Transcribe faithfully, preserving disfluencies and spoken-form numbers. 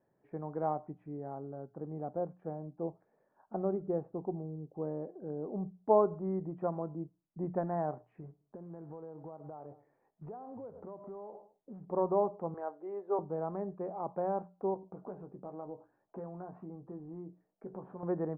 scenografici al tremila per cento, hanno richiesto comunque eh, un po' di, diciamo, di, di tenerci nel voler guardare. Django è proprio un prodotto, a mio avviso, veramente aperto, per questo ti parlavo che è una sintesi che possono vedere